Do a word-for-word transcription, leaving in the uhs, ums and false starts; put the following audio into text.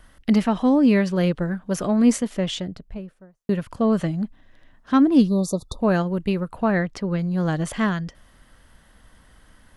And if a whole year's labor was only sufficient to pay for a suit of clothing, how many years of toil would be required to win Yoletta's hand?